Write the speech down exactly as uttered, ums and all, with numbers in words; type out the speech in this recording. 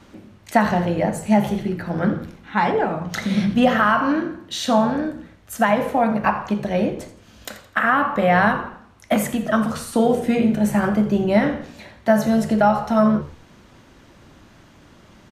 Zacharias, herzlich willkommen. Hallo. Wir haben schon zwei Folgen abgedreht, aber es gibt einfach so viele interessante Dinge, dass wir uns gedacht haben,